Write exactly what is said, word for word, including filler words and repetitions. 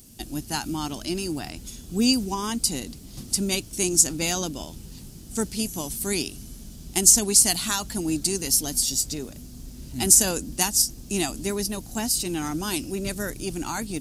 with that model anyway. We wanted to make things available for people free. And so we said, how can we do this? Let's just do it. Mm-hmm. And so that's, you know, there was no question in our mind. We never even argued